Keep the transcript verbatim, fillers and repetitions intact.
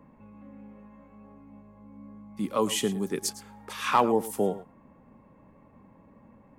The ocean with its powerful